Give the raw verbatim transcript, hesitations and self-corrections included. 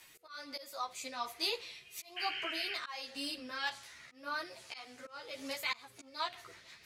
found this option of the fingerprint I D not non-enroll. It means I have not